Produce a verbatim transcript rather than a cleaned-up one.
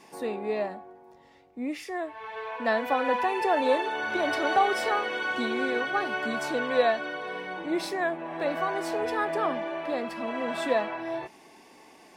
岁月。于是南方的甘蔗林变成刀枪，抵御外敌侵略；于是北方的青纱帐变成墓穴，